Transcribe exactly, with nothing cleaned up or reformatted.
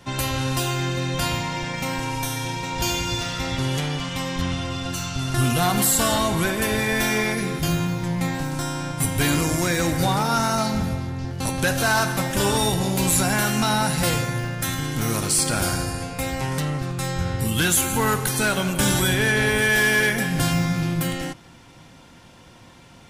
I'm sorry, I've been away a while. I bet that my clothes and my hair are out of style. This work that I'm doing